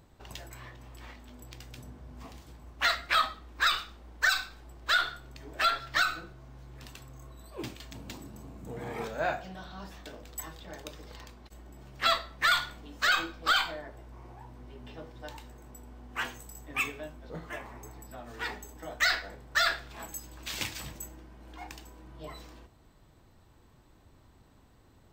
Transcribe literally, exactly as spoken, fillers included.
Where are you at? In the hospital after I was attacked. He said he'd take care of it. They killed Fletcher. In the event Mister Fletcher was exonerated of drugs, right? Yes.